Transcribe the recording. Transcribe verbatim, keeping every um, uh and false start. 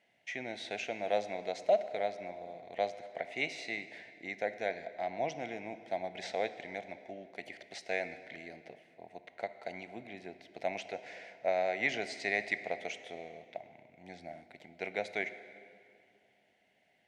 Мужчины совершенно разного достатка, разного, разных профессий и так далее. А можно ли, ну, там, обрисовать примерно пул каких-то постоянных клиентов? Вот как они выглядят? Потому что э, есть же стереотип про то, что, там, не знаю, каким-то дорогостоящим